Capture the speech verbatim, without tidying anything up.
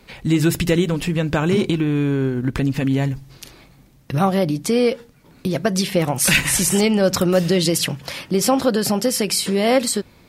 Les hospitaliers dont tu viens de parler et le, le planning familial ? Ben, en réalité, il n'y a pas de différence, si ce n'est notre mode de gestion. Les centres de santé sexuelle se